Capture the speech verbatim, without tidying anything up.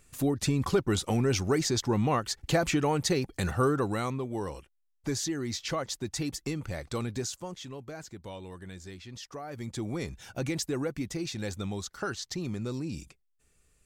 fourteen Clippers owners' racist remarks captured on tape and heard around the world. The series charts the tape's impact on a dysfunctional basketball organization striving to win against their reputation as the most cursed team in the league.